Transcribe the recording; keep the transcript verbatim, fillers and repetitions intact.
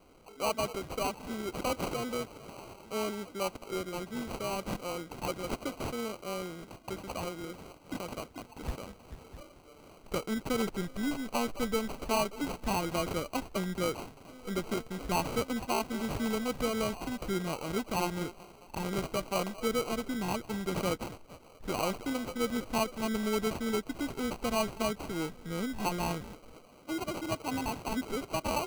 Robert Starkey selbstständig und macht irgendwann Research und andere Skripte und das ist alles Übersetzungsgeschäft. Der Unterricht in diesem Ausbildungskreis ist teilweise auf Englisch. In der vierten Klasse umfassen die Schülermodelle zum Thema Origami. Eines davon wurde original umgesetzt. Die Ausbildungsmöglichkeiten an der Modeschule gibt es österreichweit so, nur in Holland. Unsere Schüler kommen aus ganz Österreich